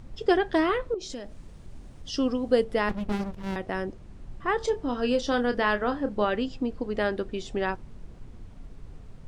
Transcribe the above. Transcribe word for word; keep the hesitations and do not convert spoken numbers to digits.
کی داره غرق میشه. شروع به دویدن کردند. هرچه پاهایشان را در راه باریک میکوبیدند و پیش میرفت.